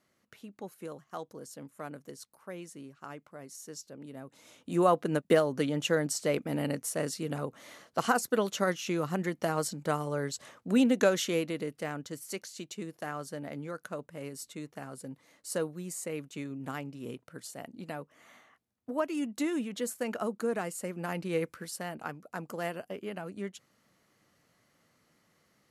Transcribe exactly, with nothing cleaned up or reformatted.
People feel helpless in front of this crazy high-priced system. You know, you open the bill, the insurance statement, and it says, you know, the hospital charged you one hundred thousand dollars. We negotiated it down to sixty-two thousand dollars, and your copay is two thousand dollars, so we saved you ninety-eight percent. You know, what do you do? You just think, oh, good, I saved ninety-eight percent. I'm I'm glad, you know, you're